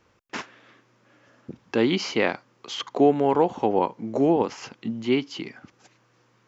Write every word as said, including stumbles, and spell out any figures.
Таисия Скоморохова «Голос. Дети».